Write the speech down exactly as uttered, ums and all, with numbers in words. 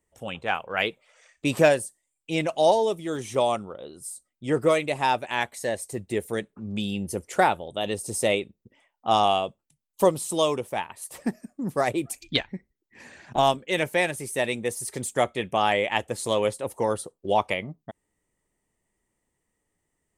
point out, right? Because in all of your genres, you're going to have access to different means of travel. That is to say, uh, from slow to fast, right? Yeah. Um, in a fantasy setting, this is constructed by, at the slowest, of course, walking.